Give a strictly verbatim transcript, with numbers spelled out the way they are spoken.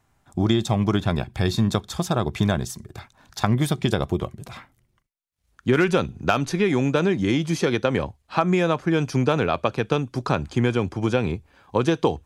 우리 정부를 향해 배신적 처사라고 비난했습니다. 장규석 기자가 보도합니다. 열흘 전 남측의 용단을 예의주시하겠다며 한미연합훈련 중단을 압박했던 북한 김여정 부부장이 어제 또